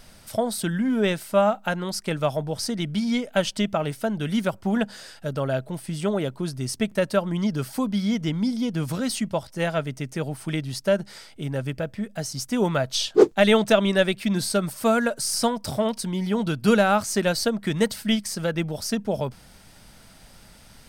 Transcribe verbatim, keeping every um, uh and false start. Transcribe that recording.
France, l'UEFA annonce qu'elle va rembourser les billets achetés par les fans de Liverpool. Dans la confusion et à cause des spectateurs munis de faux billets, des milliers de vrais supporters avaient été refoulés du stade et n'avaient pas pu assister au match. Allez, on termine avec une somme folle, cent trente millions de dollars. C'est la somme que Netflix va débourser pour